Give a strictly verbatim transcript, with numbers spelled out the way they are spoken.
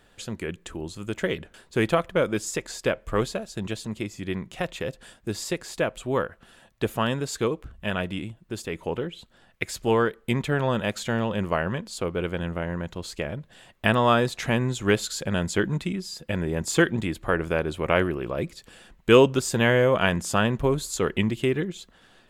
Some good tools of the trade. So he talked about this six-step process, and just in case you didn't catch it, the six steps were: define the scope and I D the stakeholders, explore internal and external environments, so a bit of an environmental scan, analyze trends, risks, and uncertainties, and the uncertainties part of that is what I really liked, build the scenario and signposts or indicators,